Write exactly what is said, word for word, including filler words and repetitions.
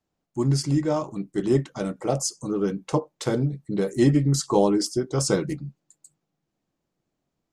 Bundesliga und belegt einen Platz unter den Top Ten in der ewigen Scorerliste derselbigen.